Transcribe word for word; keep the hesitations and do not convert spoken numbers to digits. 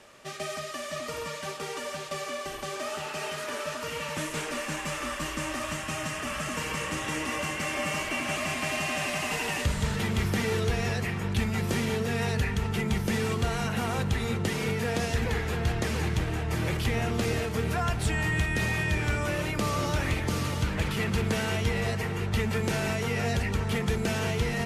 Deny it, can't deny it, can't deny it.